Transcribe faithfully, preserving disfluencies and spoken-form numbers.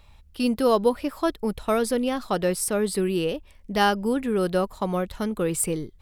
কিন্তু অৱশেষত ওঠৰজনীয়া সদস্যৰ জুৰীয়ে দ্য গুড ৰ'ডক সমৰ্থন কৰিছিল।